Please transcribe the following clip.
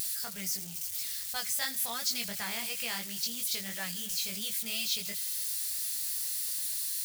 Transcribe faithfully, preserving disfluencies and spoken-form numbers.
खबर सुनिए। पाकिस्तान फौज ने बताया है कि आर्मी चीफ जनरल राहील शरीफ ने शिद्दत